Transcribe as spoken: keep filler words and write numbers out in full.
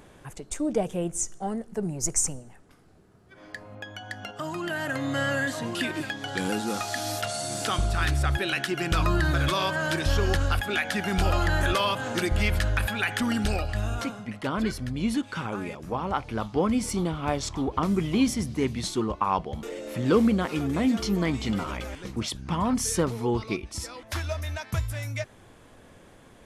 after two decades on the music scene. Oh, Lord of mercy. Sometimes I feel like giving up, but the love you to show, I feel like giving more. The love you to give, I feel like doing more. Tick began his music career while at Labone Senior High School and released his debut solo album, Philomena, in nineteen ninety-nine, which spawned several hits.